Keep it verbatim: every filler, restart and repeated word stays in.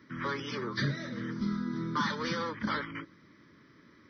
for you. My wheels are